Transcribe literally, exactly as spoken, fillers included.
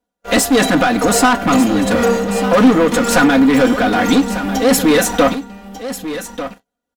SBS नेपालीको साथमा हुनुहुन्छ। अरु रोचक सामग्रीहरूका लागि एसबीएस डट एसबीएस डट